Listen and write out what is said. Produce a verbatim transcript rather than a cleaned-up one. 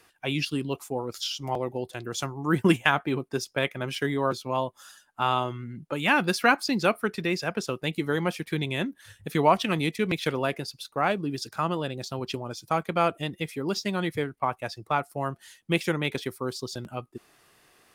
I usually look for with smaller goaltenders. So I'm really happy with this pick, and I'm sure you are as well. Um, but yeah, this wraps things up for today's episode. Thank you very much for tuning in. If you're watching on YouTube, make sure to like and subscribe, leave us a comment letting us know what you want us to talk about. And if you're listening on your favorite podcasting platform, make sure to make us your first listen of the